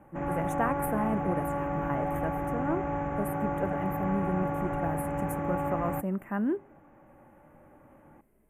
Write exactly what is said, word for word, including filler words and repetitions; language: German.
sehr stark sein oder sie haben Heilkräfte. Es gibt also ein Familienmitglied, was die Zukunft voraussehen kann.